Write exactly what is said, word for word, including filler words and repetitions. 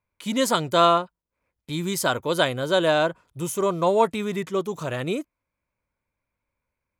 कितें सांगता? टीव्ही सारको जायना जाल्यार दुसरो नवो टीव्ही दितलो तूं खऱ्यांनीच?